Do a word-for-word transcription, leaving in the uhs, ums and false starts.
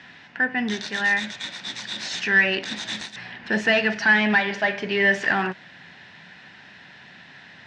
perpendicular, straight. For the sake of time, I just like to do this on